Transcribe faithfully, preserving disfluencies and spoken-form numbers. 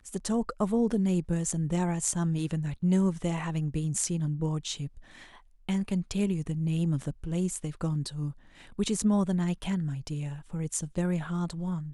It's the talk of all the neighbors, and there are some even that know of their having been seen on board ship, and can tell you the name of the place they've gone to, which is more than I can, my dear, for it's a very hard one.